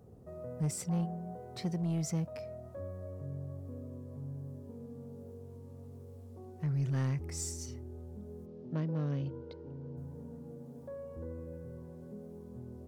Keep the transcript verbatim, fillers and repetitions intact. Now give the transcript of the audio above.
listening to the music I relax my mind.